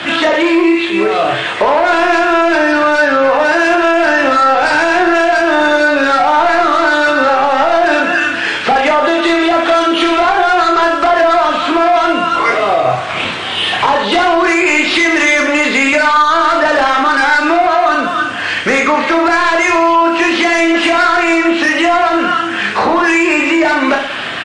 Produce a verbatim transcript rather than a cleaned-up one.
شريك فریاد دل یکان چوبر آمد بر آسمان از جوری شمر ابن زیاد الامان امان میگفت و بری او تو شنشایم سجان خوریدیم